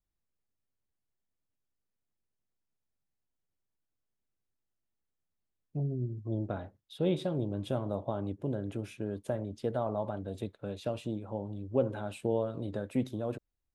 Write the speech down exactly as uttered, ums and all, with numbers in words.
嗯，明白。所以像你们这样的话，你不能就是在你接到老板的这个消息以后，你问他说你的具体要求。